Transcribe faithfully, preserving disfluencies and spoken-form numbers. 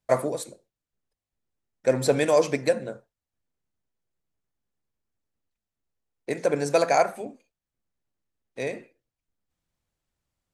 عرفوه اصلا. كانوا مسمينه عشب الجنه. انت بالنسبه لك عارفه؟ ايه؟